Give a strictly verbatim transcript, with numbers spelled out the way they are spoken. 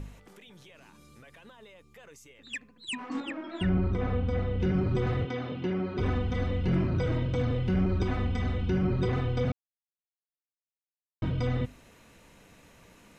Премьера на канале Карусель.